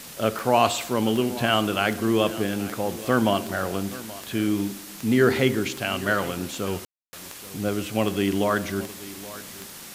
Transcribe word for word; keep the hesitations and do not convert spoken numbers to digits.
across from a little town that I grew up in called Thurmont, Maryland, to near Hagerstown, Maryland. So that was one of the larger